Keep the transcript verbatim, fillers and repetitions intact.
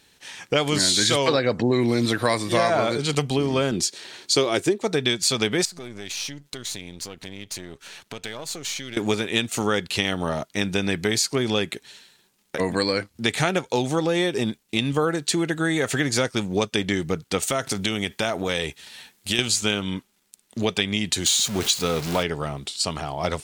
That was yeah, they so, just put like a blue lens across the top yeah, of it. Just a blue lens. So I think what they did, so they basically, they shoot their scenes like they need to, but they also shoot it with an infrared camera, and then they basically like overlay. They kind of overlay it and invert it to a degree. I forget exactly what they do, but the fact of doing it that way gives them what they need to switch the light around somehow. I don't